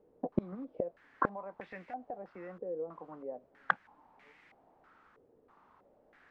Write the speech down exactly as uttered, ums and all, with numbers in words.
y Níger como representante residente del Banco Mundial.